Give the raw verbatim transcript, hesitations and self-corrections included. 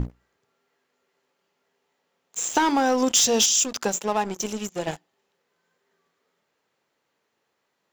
Самая лучшая шутка словами телевизора.